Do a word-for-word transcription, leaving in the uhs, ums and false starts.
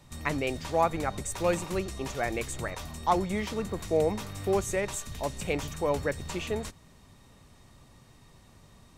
and then driving up explosively into our next rep. I will usually perform four sets of ten to twelve repetitions.